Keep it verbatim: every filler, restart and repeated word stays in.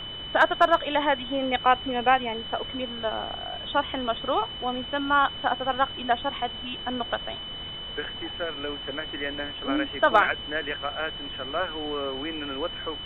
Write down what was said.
سأتطرق إلى هذه النقاط فيما بعد، يعني سأكمل شرح المشروع ومن ثم سأتطرق إلى شرح هذه النقطتين باختصار لو سمحت، لأن إن شاء الله راح يكون عندنا لقاءات إن شاء الله وين نوضحوا